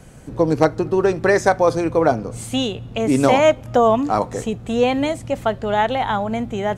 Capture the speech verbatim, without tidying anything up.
¿Con mi factura impresa puedo seguir cobrando? Sí, excepto no. ah, okay. si tienes que facturarle a una entidad